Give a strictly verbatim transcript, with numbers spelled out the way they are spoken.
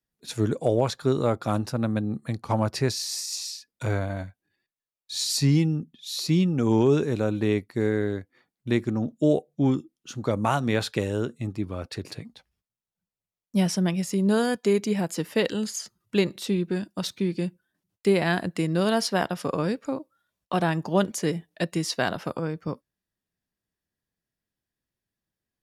selvfølgelig overskrider grænserne, men, men kommer til at øh, sige, sige noget, eller lægge, øh, lægge nogle ord ud, som gør meget mere skade, end de var tiltænkt. Ja, så man kan sige, noget af det, de har til fælles, blind type og skygge, det er, at det er noget, der er svært at få øje på, og der er en grund til, at det er svært at få øje på.